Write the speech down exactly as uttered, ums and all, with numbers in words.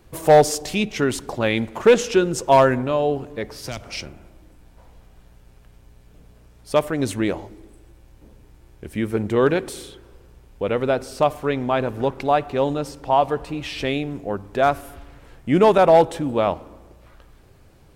false teachers claim Christians are no exception. Suffering is real. If you've endured it, whatever that suffering might have looked like, illness, poverty, shame, or death, you know that all too well.